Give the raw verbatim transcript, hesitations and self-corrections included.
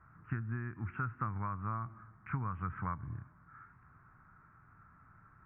kiedy ówczesna władza czuła, że słabnie.